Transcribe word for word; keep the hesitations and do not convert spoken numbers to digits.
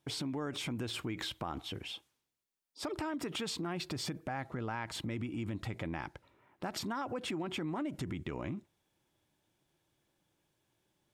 some words from this week's sponsors. Sometimes it's just nice to sit back, relax, maybe even take a nap. That's not what you want your money to be doing.